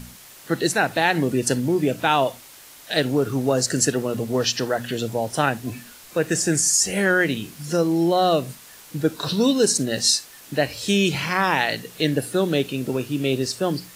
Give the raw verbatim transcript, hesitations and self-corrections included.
it's not a bad movie. It's a movie about Ed Wood, who was considered one of the worst directors of all time. But the sincerity, the love, the cluelessness that he had in the filmmaking, the way he made his films,